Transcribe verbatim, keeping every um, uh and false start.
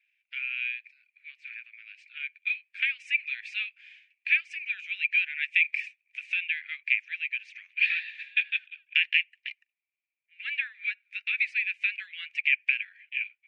Uh, who else do I have on my list? Uh, oh, Kyle Singler. So, Kyle Singler is really good, and I think the Thunder, okay, really good is strong, but I, I, I wonder what, the, obviously the Thunder want to get better. Yeah.